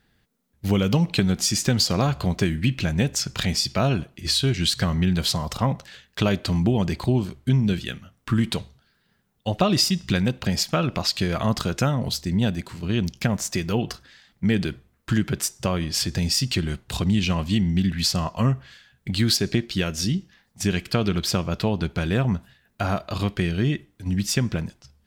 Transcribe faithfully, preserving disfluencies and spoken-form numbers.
Voilà donc que notre système solaire comptait huit planètes principales, et ce jusqu'en mille neuf cent trente, Clyde Tombaugh en découvre une neuvième, Pluton. On parle ici de planètes principales parce qu'entre-temps, on s'était mis à découvrir une quantité d'autres, mais de plus petite taille. C'est ainsi que le premier janvier mille huit cent un, Giuseppe Piazzi, directeur de l'Observatoire de Palerme, a repéré une huitième planète.